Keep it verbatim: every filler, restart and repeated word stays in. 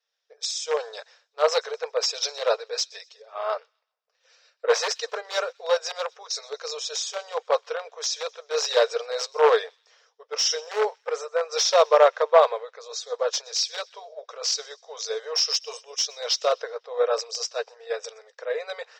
Сегодня на закрытом паседжанні Рады бяспекі ООН. Расійскі прэм'ер Владзімір Пуцін выказаўся сёння ў падтрымку свету без ядзернай зброі. Упершыню прэзідэнт ЗША Барак Абама выказаў сваё бачанне свету ў красавіку, заявіўшы, што Злучаныя Штаты гатовы разам з астатнімі ядзернымі краінамі